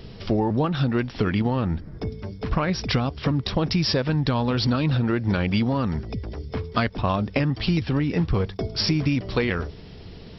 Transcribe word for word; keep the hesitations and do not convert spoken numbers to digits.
for one hundred thirty-one dollars. Price drop from twenty-seven thousand nine hundred ninety-one dollars. iPod M P three input, C D player.